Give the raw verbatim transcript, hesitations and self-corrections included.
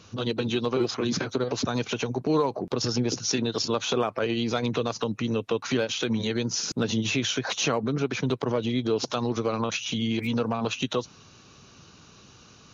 no nie będzie nowego schroniska, które powstanie w przeciągu pół roku. Proces inwestycyjny to są zawsze lata i zanim to nastąpi, no to chwilę jeszcze minie, więc na dzień dzisiejszy chciałbym, żebyśmy doprowadzili do stanu używalności i normalności to,